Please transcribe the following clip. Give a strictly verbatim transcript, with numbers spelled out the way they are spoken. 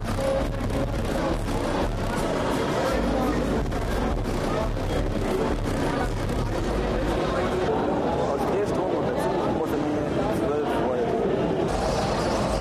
Aus Drehstrom und Bezug muss er mir zwölf Volt.